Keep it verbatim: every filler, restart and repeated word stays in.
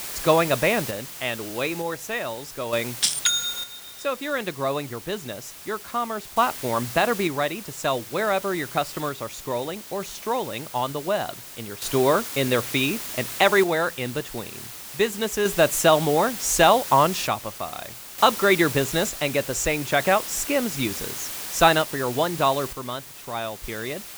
It's going abandoned, and way more sales going... So if you're into growing your business, your commerce platform better be ready to sell wherever your customers are scrolling or strolling on the web, in your store, in their feed, and everywhere in between. Businesses that sell more sell on Shopify. Upgrade your business and get the same checkout Skims uses. Sign up for your one dollar per month trial period